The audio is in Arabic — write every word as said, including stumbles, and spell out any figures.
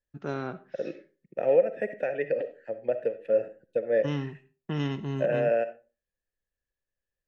انت. هو انا ضحكت عليه عامة فتمام. امم امم امم آه